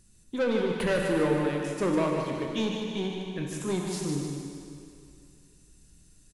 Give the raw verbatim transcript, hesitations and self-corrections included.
You don't even care for your own legs, so long as you can eat, eat, and sleep, sleep.